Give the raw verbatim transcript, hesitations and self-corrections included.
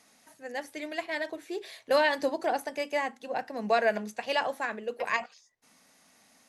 في نفس اليوم اللي إحنا هناكل فيه، اللي هو أنتم بكرة أصلًا كده، كده هتجيبوا أكل من برّه، أنا مستحيل أقف أعمل لكم أكل.